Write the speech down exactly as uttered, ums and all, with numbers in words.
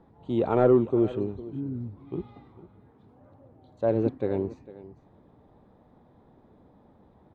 কি আনারুল কমিশন চার হাজার টাকা নিচ্ছে।